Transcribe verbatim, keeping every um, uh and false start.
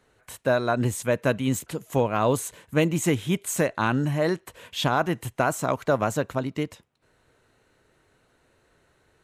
Der Landeswetterdienst voraus, wenn diese Hitze anhält, schadet das auch der Wasserqualität?